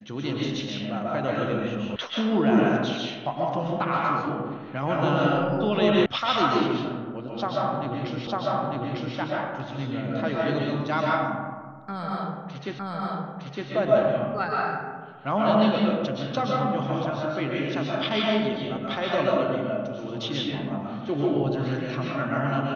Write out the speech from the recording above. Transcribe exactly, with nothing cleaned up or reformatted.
九点之前吧，快到九点的时候，突然狂风大作，然后呢，多了一啪的一声，我的帐篷那个支帐篷那个支架，就是那个它有那个骨架嘛，嗯，直接嗯直接断掉了，断了。然后呢，那个整个帐篷就好像是被人一下子拍扁了，拍到了那个就是我的气垫床上，就我我这人躺那儿，然后呢，